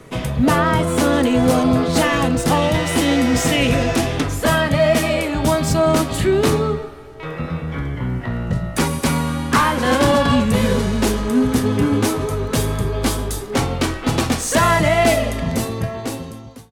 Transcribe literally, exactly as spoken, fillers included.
My sunny one shines so sincere, sunny one so true. I love you, sunny.